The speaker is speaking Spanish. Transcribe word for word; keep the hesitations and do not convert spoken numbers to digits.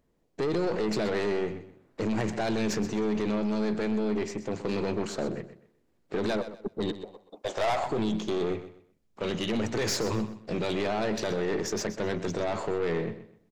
Pero, eh, claro, eh, es más estable en el sentido de que no, no dependo de que exista un fondo concursable. Pero claro, el, el trabajo con el, que, con el que yo me estreso, en realidad, eh, claro, es exactamente el trabajo eh,